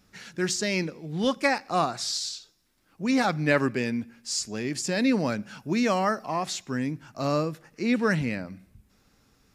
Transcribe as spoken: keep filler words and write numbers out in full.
They're saying, look at us. We have never been slaves to anyone. We are offspring of Abraham.